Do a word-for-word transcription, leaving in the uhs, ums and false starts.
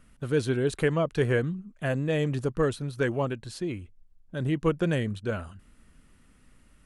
The visitors came up to him and named the persons they wanted to see, and he put the names down.